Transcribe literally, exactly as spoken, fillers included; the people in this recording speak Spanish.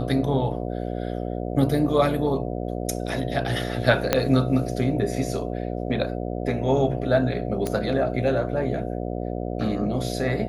tengo, no tengo algo, no, no, estoy indeciso. Mira, tengo planes, me gustaría ir a la playa y no sé